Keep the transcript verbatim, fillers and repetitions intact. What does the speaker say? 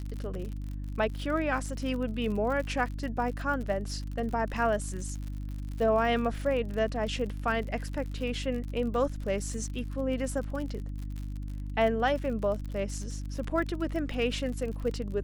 Italy, my curiosity would be more attracted by convents than by palaces, though I am afraid that I should find expectation in both places equally disappointed, and life in both places supported with impatience and quitted with